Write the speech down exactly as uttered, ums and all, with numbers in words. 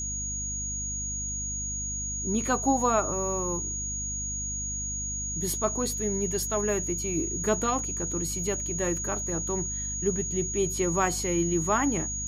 Никакого э, беспокойства им не доставляют эти гадалки, которые сидят, кидают карты о том, любит ли Петя, Вася или Ваня.